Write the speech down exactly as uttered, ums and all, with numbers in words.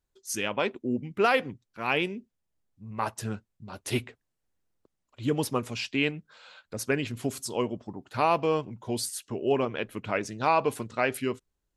sehr weit oben bleiben. Rein Mathematik. Hier muss man verstehen, dass wenn ich ein fünfzehn Euro Produkt habe und Costs per Order im Advertising habe von drei, vier,